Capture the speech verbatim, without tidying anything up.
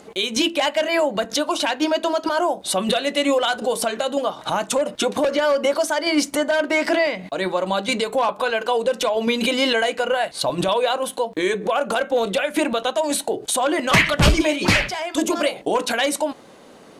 ए जी क्या कर रहे हो? बच्चे को शादी में तो मत मारो, समझा ले तेरी औलाद को, सल्टा दूंगा। हाँ छोड़, चुप हो जाओ, देखो सारे रिश्तेदार देख रहे हैं। अरे वर्मा जी देखो आपका लड़का उधर चाउमीन के लिए लड़ाई कर रहा है, समझाओ यार उसको। एक बार घर पहुंच जाए फिर बताता हूँ इसको। साले नाक कटा दी मेरी, तू चुप रहे और छड़ा इसको।